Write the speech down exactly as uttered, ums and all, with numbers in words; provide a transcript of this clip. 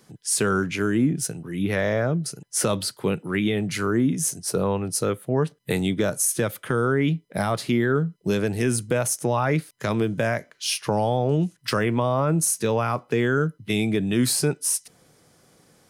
surgeries and rehabs and subsequent re-injuries and so on and so forth. And you've got Steph Curry out here living his best life, coming back strong. Draymond still out there being a nuisance.